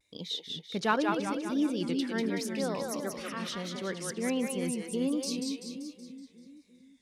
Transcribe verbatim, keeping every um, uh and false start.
Kajabi makes it easy to turn your skills, your passions, your experiences into